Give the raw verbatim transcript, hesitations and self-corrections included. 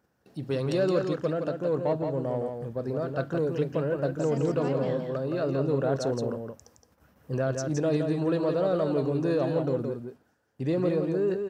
இப்போ எங்கேயாவது ஒரு கிளிக் பண்ணால் டக்குனு ஒரு பாப்பப் ஒன்று ஆகும். பார்த்தீங்கன்னா டக்குனு கிளிக் பண்ணால் டக்குனு ஒரு நியூ டவுன்லோட் ஆகி அதில் வந்து ஒரு ஆட்ஸ் ஒன்று வரும். இந்த ஆட்ஸ் இதனால் இது மூலயமா தான் நம்மளுக்கு வந்து அமௌண்ட் வருது. இதே மாதிரி வந்து